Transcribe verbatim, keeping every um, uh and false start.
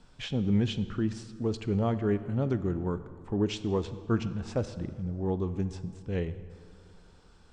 The mission of the mission priests was to inaugurate another good work for which there was urgent necessity in the world of Vincent's day.